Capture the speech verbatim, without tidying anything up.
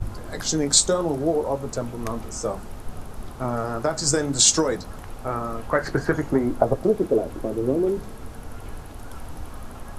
actually an external wall of the Temple Mount itself. Uh, that is then destroyed, uh, quite specifically as a political act by the Romans.